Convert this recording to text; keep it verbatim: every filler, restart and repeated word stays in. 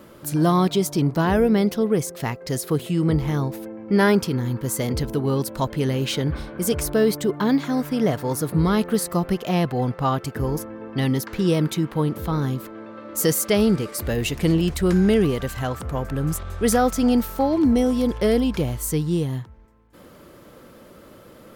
largest environmental risk factors for human health. ninety-nine percent of the world's population is exposed to unhealthy levels of microscopic airborne particles known as P M two point five. Sustained exposure can lead to a myriad of health problems, resulting in four million early deaths a year.